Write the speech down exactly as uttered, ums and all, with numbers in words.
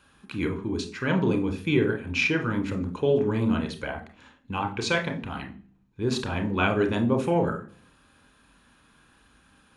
Pinocchio, who was trembling with fear and shivering from the cold rain on his back, knocked a second time, this time louder than before.